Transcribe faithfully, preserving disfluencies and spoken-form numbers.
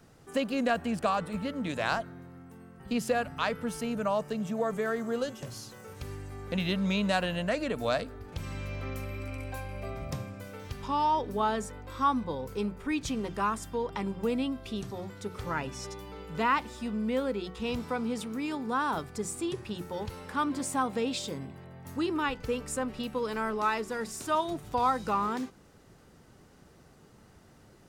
thinking that these gods, he didn't do that. He said, I perceive in all things you are very religious. And he didn't mean that in a negative way. Paul was humble in preaching the gospel and winning people to Christ. That humility came from his real love to see people come to salvation. We might think some people in our lives are so far gone,